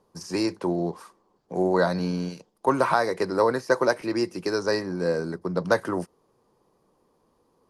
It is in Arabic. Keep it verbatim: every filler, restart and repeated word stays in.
زيت و... ويعني كل حاجه كده، اللي هو نفسي اكل اكل بيتي كده زي ال- اللي كنا بناكله.